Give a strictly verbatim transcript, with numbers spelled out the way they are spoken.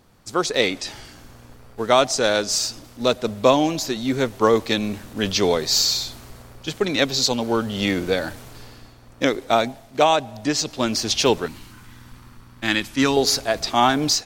It's verse eight, where God says, let the bones that you have broken rejoice. Just putting the emphasis on the word you there. You know, uh, God disciplines his children. And it feels at times